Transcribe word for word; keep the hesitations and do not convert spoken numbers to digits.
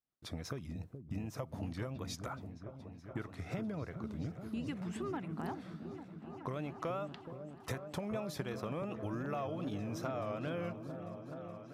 정해서 인사 공지한 것이다. 이렇게 해명을 했거든요. 이게 무슨 말인가요? 그러니까 대통령실에서는 올라온 인사안을